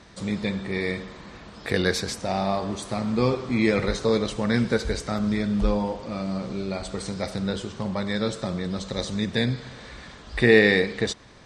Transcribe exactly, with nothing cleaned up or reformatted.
Transmiten que, que les está gustando, y el resto de los ponentes que están viendo uh, las presentaciones de sus compañeros también nos transmiten que, que